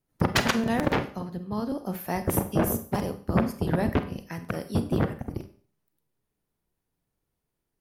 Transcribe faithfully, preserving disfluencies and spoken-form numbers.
Popularity of the model affects its value both directly and indirectly.